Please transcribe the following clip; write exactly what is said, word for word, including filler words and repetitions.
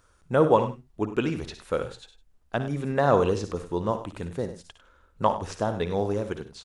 No one would believe it at first, and even now Elizabeth will not be convinced, notwithstanding all the evidence.